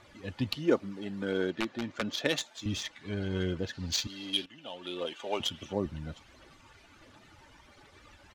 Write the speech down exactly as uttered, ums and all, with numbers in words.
Ja, det giver dem en, øh, det, det er en fantastisk, øh, hvad skal man sige, lynafleder i forhold til befolkningen.